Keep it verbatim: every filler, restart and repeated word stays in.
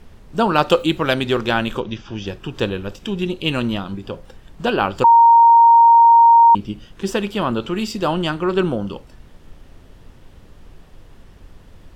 Da un lato i problemi di organico diffusi a tutte le latitudini e in ogni ambito, dall'altro che sta richiamando turisti da ogni angolo del mondo.